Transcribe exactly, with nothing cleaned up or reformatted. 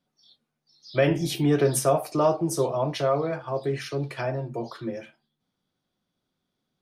Wenn ich mir den Saftladen so anschaue, habe ich schon keinen Bock mehr.